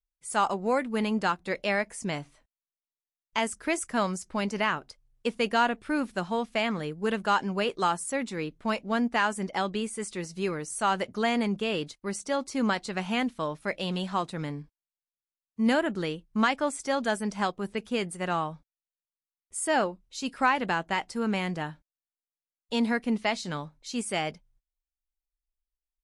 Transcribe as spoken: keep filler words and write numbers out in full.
saw award-winning Doctor Eric Smith. As Chris Combs pointed out, if they got approved, the whole family would have gotten weight loss surgery. one thousand L B Sisters viewers saw that Glenn and Gage were still too much of a handful for Amy Halterman. Notably, Michael still doesn't help with the kids at all. So, she cried about that to Amanda. In her confessional, she said,